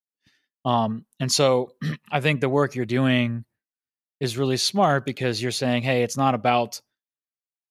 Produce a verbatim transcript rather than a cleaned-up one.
Um, and so I think the work you're doing is really smart because you're saying, hey, it's not about